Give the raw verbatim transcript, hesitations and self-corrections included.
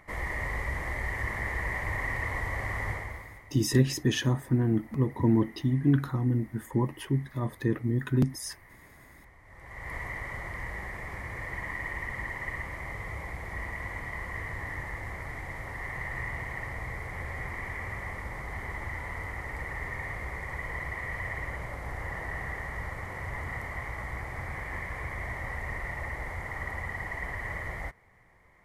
Die sechs beschafften Lokomotiven kamen bevorzugt auf der Müglitz